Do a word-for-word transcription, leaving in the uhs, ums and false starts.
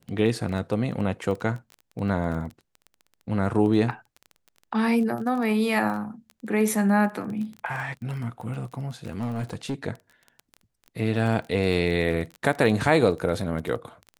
Grey's Anatomy, una choca, una, una rubia. Ay, no, no veía Grey's Anatomy. Ay, no me acuerdo cómo se llamaba esta chica. Era eh, Katherine Heigl, creo, si no me equivoco.